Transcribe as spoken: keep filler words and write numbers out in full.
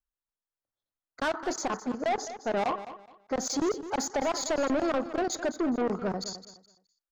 Cal que sàpigues, però, que ací estaràs solament el temps que tu vulgues.